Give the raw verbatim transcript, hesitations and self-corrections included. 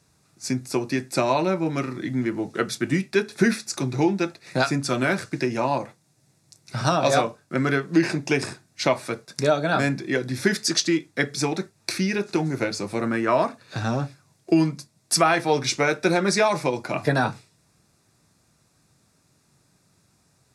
sind so die Zahlen, wo man irgendwie wo etwas bedeutet, fünfzig und hundert, ja. sind so nahe bei den Jahren. Aha, also, ja. wenn wir wöchentlich arbeiten. Ja, genau. Wir haben ja die fünfzigste Episode gefeiert, ungefähr so vor einem Jahr. Aha. Und zwei Folgen später haben wir ein Jahr voll gehabt. Genau.